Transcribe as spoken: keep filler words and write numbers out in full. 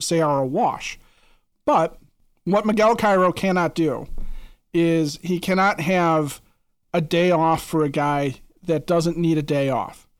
say are a wash. But what Miguel Cairo cannot do is he cannot have a day off for a guy that doesn't need a day off.